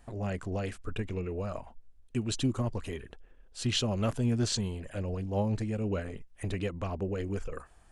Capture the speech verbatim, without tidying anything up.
like life particularly well. It was too complicated. She saw nothing of the scene and only longed to get away and to get Bob away with her.